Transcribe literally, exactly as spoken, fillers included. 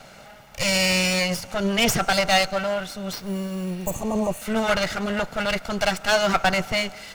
eh, con esa paleta de color, sus mm, flúor, dejamos los colores contrastados, aparece